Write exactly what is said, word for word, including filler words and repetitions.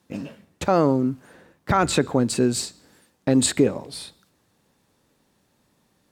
tone, consequences, and skills.